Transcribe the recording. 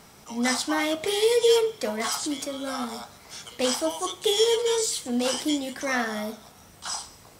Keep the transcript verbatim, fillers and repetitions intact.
And that's my opinion, don't ask me to lie. Beg for forgiveness for making you cry.